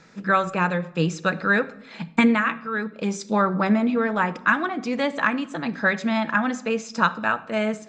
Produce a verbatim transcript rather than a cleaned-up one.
Girls Gather Facebook group. And that group is for women who are like, I want to do this. I need some encouragement. I want a space to talk about this.